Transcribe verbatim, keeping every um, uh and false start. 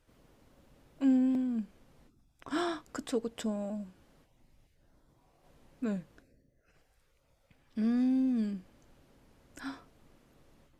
음, 그쵸, 그쵸. 네. 음,